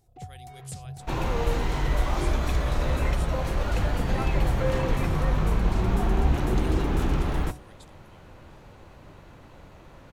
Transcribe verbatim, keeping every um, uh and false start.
Trading websites.